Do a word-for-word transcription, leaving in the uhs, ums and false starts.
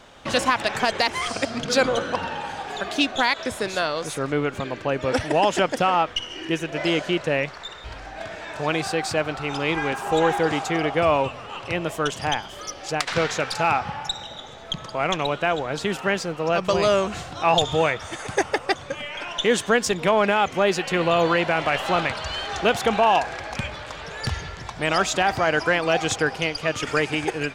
Just have to cut that out in general or keep practicing those. Just remove it from the playbook. Walsh up top gives it to Diakite. twenty-six seventeen lead with four thirty-two to go in the first half. Zach Cooks up top. Well, I don't know what that was. Here's Brinson at the left wing. A balloon. Oh, boy. Here's Brinson going up, lays it too low, rebound by Fleming. Lipscomb ball. Man, our staff writer, Grant Legister, can't catch a break. He,